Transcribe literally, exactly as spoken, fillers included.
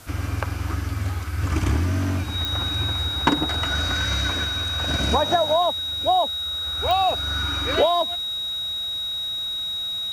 Watch out, Wolf! Wolf! Wolf! Wolf!